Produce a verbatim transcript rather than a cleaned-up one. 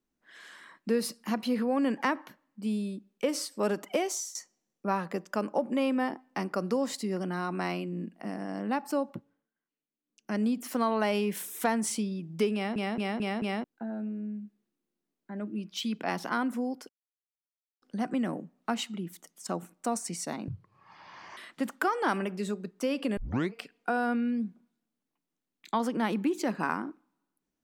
Dus heb je gewoon een app die is wat het is, waar ik het kan opnemen en kan doorsturen naar mijn uh, laptop. En niet van allerlei fancy dingen. Ja, ja, ja, ja. Um, en ook niet cheap ass aanvoelt. Let me know, alsjeblieft. Het zou fantastisch zijn. Dit kan namelijk dus ook betekenen... Um, als ik naar Ibiza ga...